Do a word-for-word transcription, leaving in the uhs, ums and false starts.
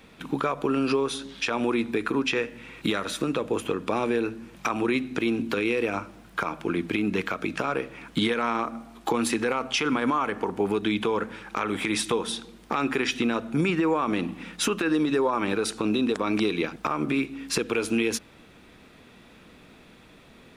cu capul în jos și a murit pe cruce, iar Sfântul Apostol Pavel a murit prin tăierea capului, prin decapitare. Era considerat cel mai mare propovăduitor al lui Hristos. A încreștinat mii de oameni, sute de mii de oameni răspândind Evanghelia. Ambii se prăznuiesc